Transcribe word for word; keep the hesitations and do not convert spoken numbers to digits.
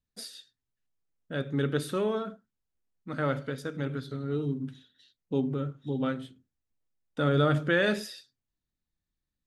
É, primeira pessoa. Na real, F P S é a primeira pessoa. Eu, boba, bobagem. Então, ele é um F P S.